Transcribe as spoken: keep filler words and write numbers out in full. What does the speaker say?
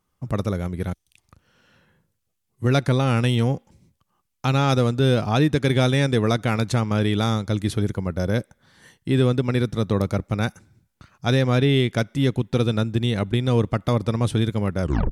படத்தில் காமிக்கிறாங்க. விளக்கெல்லாம் அணையும். ஆனால் அதை வந்து ஆதித்த கரிகாலே அந்த விளக்கை அணைச்சா மாதிரிலாம் கல்கி சொல்லியிருக்க மாட்டார். இது வந்து மணிரத்னத்தோட கற்பனை. அதே மாதிரி கத்தியை குத்துறது நந்தினி அப்படின்னு ஒரு பட்டவர்த்தனமாக சொல்லியிருக்க மாட்டார்.